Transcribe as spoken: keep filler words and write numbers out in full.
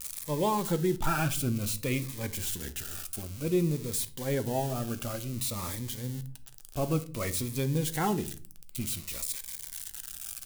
The law could be passed in the state legislature, forbidding the display of all advertising signs in public places in this county, he suggested.